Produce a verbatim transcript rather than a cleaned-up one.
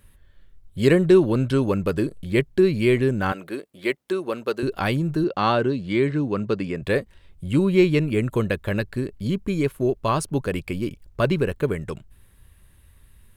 இரண்டு ஒன்று ஒன்பது எட்டு ஏழு நான்கு எட்டு ஒன்பது ஐந்து ஆறு ஏழு ஒன்பது என்ற யுஏஎன் எண் கொண்ட கணக்கு இபிஎஃப்ஓ பாஸ்புக் அறிக்கையை பதிவிறக்க வேண்டும்.